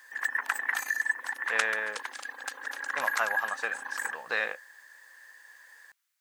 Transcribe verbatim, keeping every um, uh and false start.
で今タイ語話せるんですけど、で